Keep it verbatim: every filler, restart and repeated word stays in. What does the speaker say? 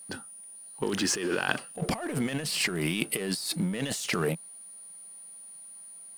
What would you say to that? Well, part of ministry is ministering.